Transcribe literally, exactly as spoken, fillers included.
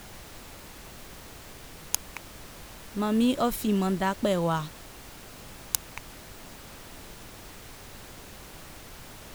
Mami o fi manda pe wa.